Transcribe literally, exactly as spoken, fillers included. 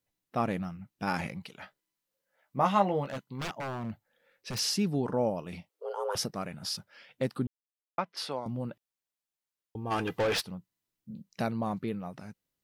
tarinan päähenkilö. Mä haluan, että mä oon se sivurooli mun omassa tarinassa. Että kun katsoo mun, kun mä oon jo poistunut tämän maan pinnalta, että